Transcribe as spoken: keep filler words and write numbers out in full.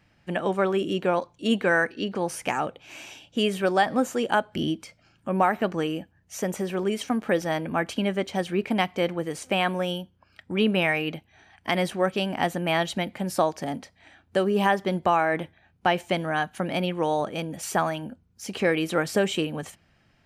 An overly eager, eager Eagle Scout, he's relentlessly upbeat. Remarkably, since his release from prison, Martinovich has reconnected with his family, remarried, and is working as a management consultant, though he has been barred by FINRA from any role in selling securities or associating with.